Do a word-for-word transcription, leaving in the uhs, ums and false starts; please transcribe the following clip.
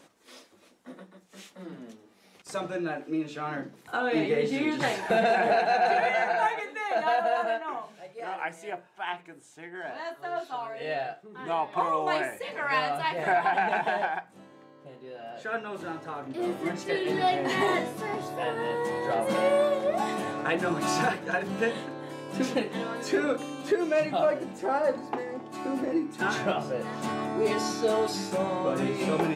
Something that me and Sean are okay, engaged you do your thing. Do your fucking thing. I don't want to know. No, I see a fucking cigarette. That's so sorry. Yeah. No, put it away. Oh, my cigarettes. Uh, I yeah. Can't do that. Sean knows what I'm talking about. Is it too late now? Spend it. Drop it. I know exactly. Too, too many fucking times, man. Too many times. Drop it. We're so sorry. Buddy, so many